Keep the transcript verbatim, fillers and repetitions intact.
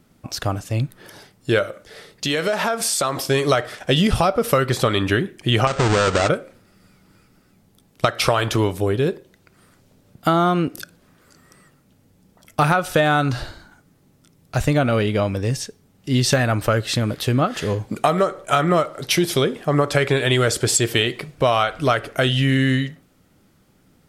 kind of thing. Yeah. Do you ever have something like, are you hyper focused on injury? Are you hyper aware about it? Like trying to avoid it? Um, I have found, I think I know where you're going with this. Are you saying I'm focusing on it too much, or? I'm not, I'm not, truthfully, I'm not taking it anywhere specific, but like, are you,